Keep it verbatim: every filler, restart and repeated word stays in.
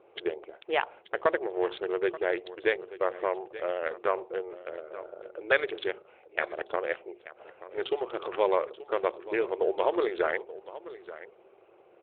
bedenken. Ja. Dan kan ik me voorstellen dat jij iets bedenkt waarvan uh, dan een, uh, een manager zegt, ja, maar dat kan echt niet. In sommige gevallen kan dat deel van de onderhandeling zijn.